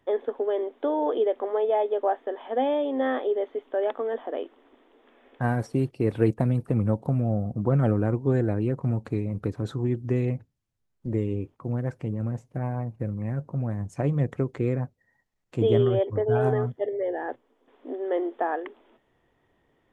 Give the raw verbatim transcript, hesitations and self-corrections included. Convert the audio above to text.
en su juventud y de cómo ella llegó a ser reina y de su historia con el rey. Ah, sí, que el rey también terminó como, bueno, a lo largo de la vida como que empezó a subir de, de, ¿cómo era que llama esta enfermedad? Como de Alzheimer, creo que era, que Sí, ya no él tenía una recordaba. enfermedad mental.